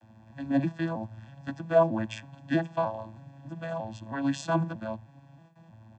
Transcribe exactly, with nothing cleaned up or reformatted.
and many feel that the bell which did follow the bells, or at least some of the bells,